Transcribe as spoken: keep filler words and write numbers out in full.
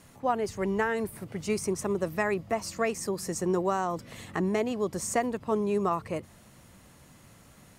F one is renowned for producing some of the very best racehorses in the world, and many will descend upon Newmarket.